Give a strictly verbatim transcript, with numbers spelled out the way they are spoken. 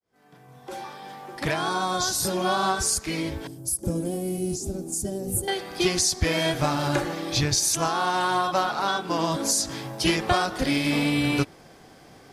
Krásu lásky, z ktorej srdce ti spieva, že sláva a moc ti patrí.